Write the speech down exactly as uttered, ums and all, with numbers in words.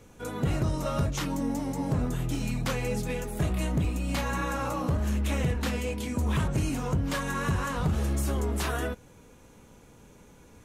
Middle of June, he waves been faking me out. Can't make you happier now. Sometimes